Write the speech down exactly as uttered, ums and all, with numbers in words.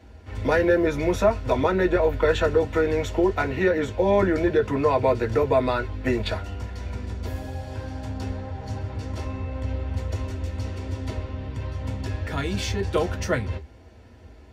My name is Musa, the manager of Kaisha Dog Training School, and here is all you needed to know about the Doberman Pinscher. Kaisha Dog Training.